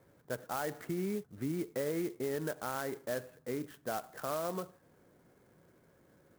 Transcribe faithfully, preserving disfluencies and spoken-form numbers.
That's I P V A N I S H dot com.